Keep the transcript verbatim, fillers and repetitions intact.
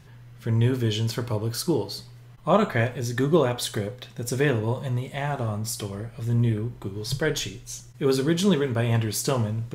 for new visions for public schools. AutoCrat is a Google Apps script that's available in the add-on store of the new Google Spreadsheets. It was originally written by Andrew Stillman,